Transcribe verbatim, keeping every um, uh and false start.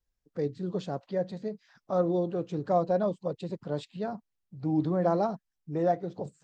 pencil को sharp किया अच्छे से, और वो जो छिलका होता है ना उसको अच्छे से क्रश किया, दूध में डाला, ले जाके उसको